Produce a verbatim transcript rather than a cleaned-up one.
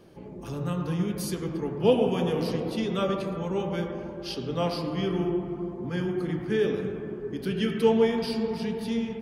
Але нам даються випробовування в житті, навіть хвороби, щоб нашу віру ми укріпили. І тоді в тому іншому житті